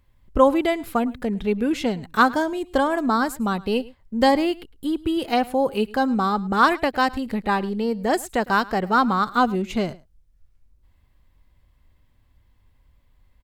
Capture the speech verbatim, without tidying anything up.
Provident fund contribution આગામી ત્રણ માસ માટે દરેક ઇપીએફઓ એકમમાં બાર ટકાથી ઘટાડીને દસ ટકા કરવામાં આવ્યું છે.